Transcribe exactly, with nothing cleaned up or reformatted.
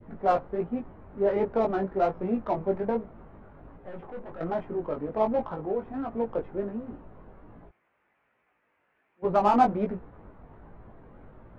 Class से ही या eighth और नाइन्थ क्लास से ही कॉम्पिटिटिव एज को पकड़ना शुरू कर दिया। तो आप लोग खरगोश हैं, आप लोग कछुए नहीं हैं। वो जमाना बीत